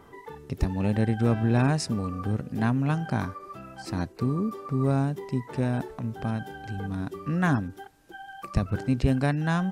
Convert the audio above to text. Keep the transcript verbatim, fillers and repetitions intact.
Kita mulai dari dua belas, mundur enam langkah. satu, dua, tiga, empat, lima, enam. Kita berhenti di angka enam,